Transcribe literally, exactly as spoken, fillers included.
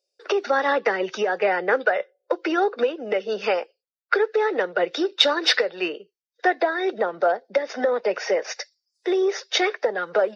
के द्वारा डायल किया गया नंबर उपयोग में नहीं है। कृपया नंबर की जांच कर लें। The dialed number does not exist. Please check the number